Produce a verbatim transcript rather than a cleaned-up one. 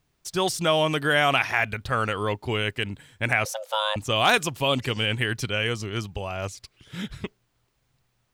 Still snow on the ground. I had to turn it real quick and, and have some fun. So I had some fun coming in here today. It was, it was a blast.